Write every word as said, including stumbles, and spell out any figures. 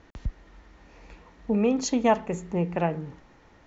уменьши яркость на экране